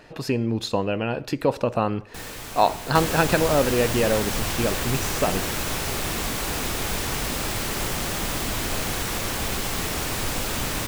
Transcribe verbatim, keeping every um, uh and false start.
på sin motståndare, men jag tycker ofta att han ja, han, han kan nog överreagera och liksom helt missa liksom.